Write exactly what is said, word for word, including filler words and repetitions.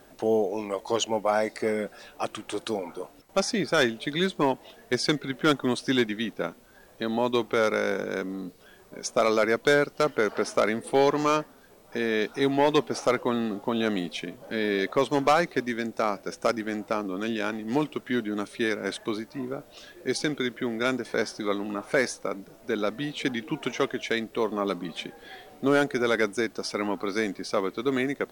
un po' un cosmobike a tutto tondo. Ma sì, sai, il ciclismo è sempre di più anche uno stile di vita, è un modo per ehm, stare all'aria aperta, per, per stare in forma, e, è un modo per stare con, con gli amici. E Cosmobike è diventata, sta diventando negli anni molto più di una fiera espositiva, è sempre di più un grande festival, una festa della bici e di tutto ciò che c'è intorno alla bici. Noi anche della Gazzetta saremo presenti sabato e domenica